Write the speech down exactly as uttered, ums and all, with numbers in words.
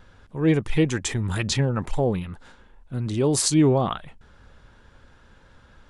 Read a page or two, my dear Napoleon, and you'll see why.